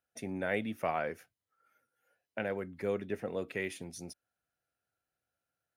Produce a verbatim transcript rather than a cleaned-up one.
nineteen ninety-five, and I would go to different locations and